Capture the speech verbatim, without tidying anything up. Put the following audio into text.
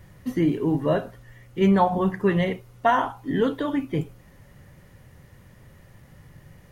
opposé au vote et n'en reconnaît pas l'autorité.